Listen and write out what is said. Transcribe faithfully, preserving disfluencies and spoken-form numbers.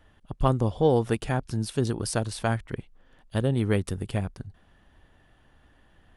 Upon the whole, the captain's visit was satisfactory, at any rate to the captain.